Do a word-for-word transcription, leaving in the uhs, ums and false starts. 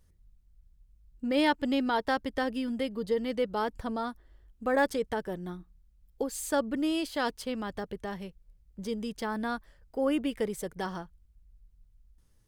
में अपने माता पिता गी उं'दे गुजरने दे बाद थमां बड़ा चेता करनां। ओह् सभनें शा अच्छे माता पिता हे जिं'दी चाह्ना कोई बी करी सकदा हा।